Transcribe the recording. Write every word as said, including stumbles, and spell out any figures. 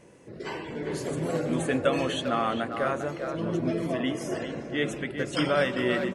Nos sentamos na, na casa, estamos muito felizes e a expectativa é de